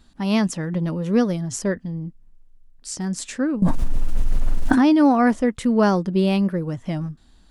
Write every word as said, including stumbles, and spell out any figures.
I answered, and it was really in a certain sense true. I know Arthur too well to be angry with him.